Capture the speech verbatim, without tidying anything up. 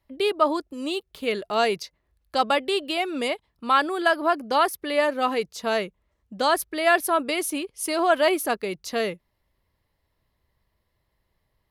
कबड्डी बहुत नीक खेल अछि, कबड्डी गेममे मानू लगभग दस प्लेयर रहैत छै, दस प्लेयरसँ बेसी सेहो रहि सकैत छै।